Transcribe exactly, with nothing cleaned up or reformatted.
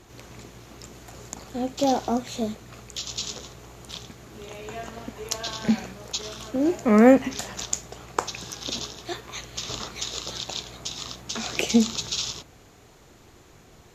Acá, oye. ¿Mm? A ver. Ok.